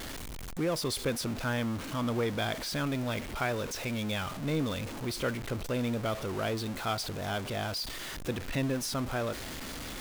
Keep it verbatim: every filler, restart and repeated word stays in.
We also spent some time on the way back sounding like pilots hanging out. Namely, we started complaining about the rising cost of avgas, the dependence some pilot